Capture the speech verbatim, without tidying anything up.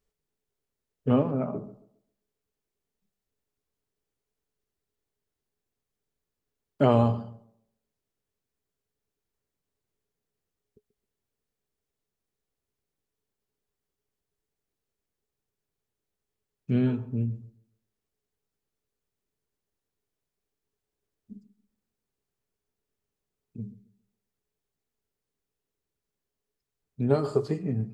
اه اه امم لا خطير.